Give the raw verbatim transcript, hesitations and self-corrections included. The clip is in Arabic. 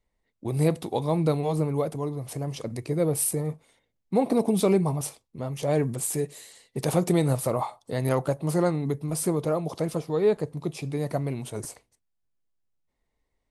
وان هي بتبقى غامضه معظم الوقت، برضه تمثيلها مش قد كده. بس ممكن اكون ظالمها مثلا، ما مش عارف، بس اتقفلت منها بصراحه. يعني لو كانت مثلا بتمثل بطريقه مختلفه شويه كانت ممكن تشدني اكمل المسلسل.